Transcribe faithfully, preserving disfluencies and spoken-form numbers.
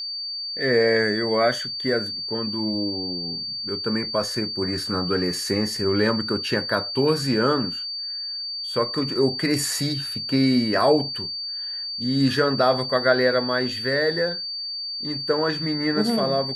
É, eu acho que as- quando eu também passei por isso na adolescência, eu lembro que eu tinha quatorze anos, só que eu, eu cresci, fiquei alto e já andava com a galera mais velha, então as meninas Uhum. falavam